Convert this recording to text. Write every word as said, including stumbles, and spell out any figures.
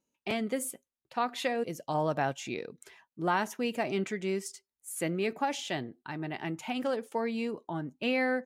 And this talk show is all about you. Last week, I introduced Send Me a Question. I'm going to untangle it for you on air